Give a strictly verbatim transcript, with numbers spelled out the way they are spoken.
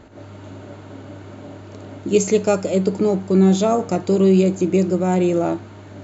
если как эту кнопку нажал которую я тебе говорила